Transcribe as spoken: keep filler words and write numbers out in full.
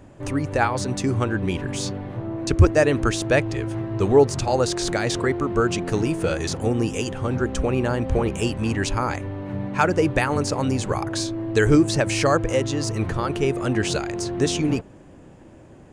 three thousand two hundred meters. To put that in perspective, the world's tallest skyscraper, Burj Khalifa, is only eight hundred twenty-nine point eight meters high. How do they balance on these rocks? Their hooves have sharp edges and concave undersides. This unique